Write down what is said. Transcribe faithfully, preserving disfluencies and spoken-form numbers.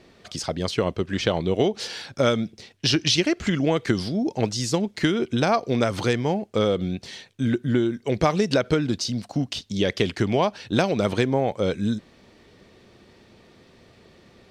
qui sera bien sûr un peu plus cher en euros. Euh, je, j'irai plus loin que vous en disant que là, on a vraiment... Euh, le, le, on parlait de l'Apple de Tim Cook il y a quelques mois. Là, on a vraiment... Euh,